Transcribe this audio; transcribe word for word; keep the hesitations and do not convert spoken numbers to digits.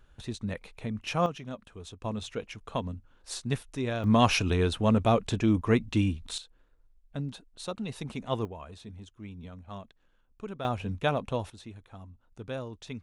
his neck, came charging up to us upon a stretch of common, sniffed the air martially as one about to do great deeds, and, suddenly thinking otherwise in his green young heart, put about and galloped off as he had come, the bell tinkling